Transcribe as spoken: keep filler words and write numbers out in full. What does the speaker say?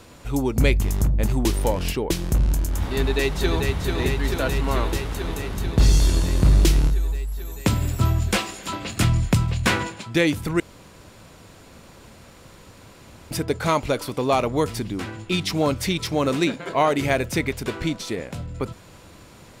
who would make it and who would fall short. The end of day two, day two, day three starts tomorrow. Day three. Hit the complex with a lot of work to do. Each one teach one elite. Already had a ticket to the Peach Jam, but